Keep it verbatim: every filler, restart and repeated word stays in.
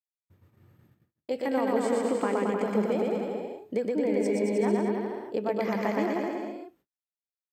এখানে অবশ্যই একটু পানি দিতে হবে। দেখুন নেড়ে চেড়ে নিলাম। এবার ঢাকা দিয়ে